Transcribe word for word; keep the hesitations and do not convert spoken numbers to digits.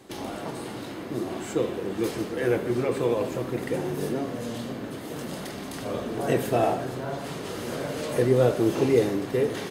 No, solo, era più grosso l'osso che il cane, no? E fa, è arrivato un cliente